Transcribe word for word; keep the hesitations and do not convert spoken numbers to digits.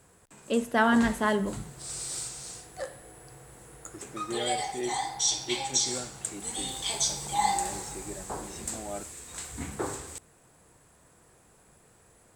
Estaban a salvo. Después de haberse hecho ese banquete, ese grandísimo barco,